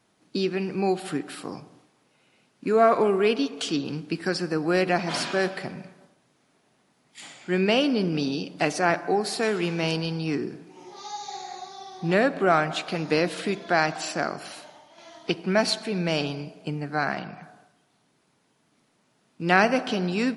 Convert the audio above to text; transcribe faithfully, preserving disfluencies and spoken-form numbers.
even more fruitful. You are already clean because of the word I have spoken. Remain in me as I also remain in you. No branch can bear fruit by itself. It must remain in the vine. Neither can you